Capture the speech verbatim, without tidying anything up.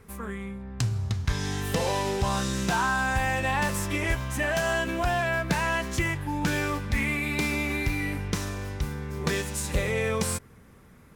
free. For one night at Skipton, where magic will be, with tales